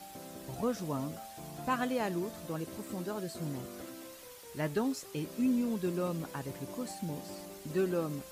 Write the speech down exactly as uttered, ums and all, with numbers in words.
rejoindre, parler à l'autre dans les profondeurs de son être. La danse est union de l'homme avec le cosmos, de l'homme